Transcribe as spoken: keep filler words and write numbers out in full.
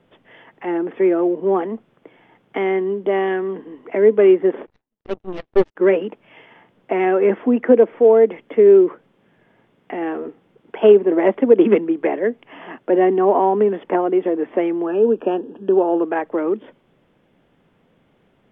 um, three oh one, and um, everybody's just thinking it was great. Uh, if we could afford to um, pave the rest, it would even be better. But I know all municipalities are the same way. We can't do all the back roads.